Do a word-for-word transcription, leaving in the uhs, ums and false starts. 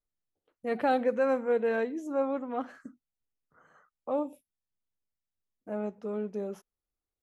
Ya kanka deme böyle ya. Yüzme vurma. Of. Evet doğru diyorsun.